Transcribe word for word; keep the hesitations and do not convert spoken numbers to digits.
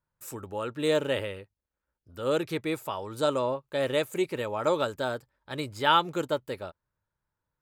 Football player रे हे. दर खेपे फाऊल जालो काय रॅफरीक रेवाडो घालतात आनी जाम करतात तेका.